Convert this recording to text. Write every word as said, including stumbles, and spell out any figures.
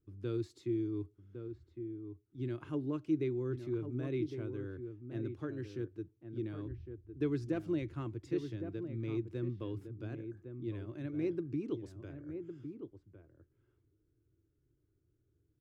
those two, those two, you know, how lucky they were you know, to have met each other, met and the partnership that, and you know, that, there was definitely you know, a competition definitely that made competition them both better, them you know, both and it better, made the Beatles you know, better. And it made the Beatles better.